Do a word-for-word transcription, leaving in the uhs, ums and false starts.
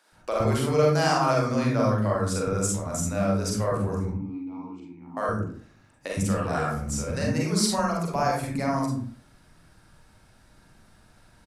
But I wish I would have now. I have a million dollar car instead of this one. I said, no, this car's worth a million dollars in your heart. And he started laughing. So then he was smart enough to buy a few gallons.